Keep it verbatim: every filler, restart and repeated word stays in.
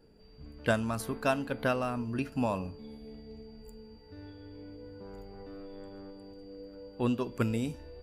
dan masukkan ke dalam leaf mold. Untuk benih,